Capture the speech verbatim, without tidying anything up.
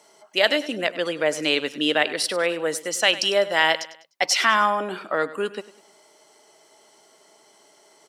The other thing that really resonated with me about your story was this idea that a town or a group of